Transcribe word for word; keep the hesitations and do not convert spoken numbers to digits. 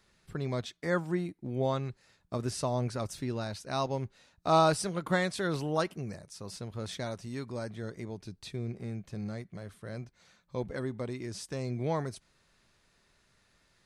pretty much every one of the songs off Tzvi last album. Uh, Simcha Kranzer is liking that. So Simcha, shout out to you. Glad you're able to tune in tonight, my friend. Hope everybody is staying warm. It's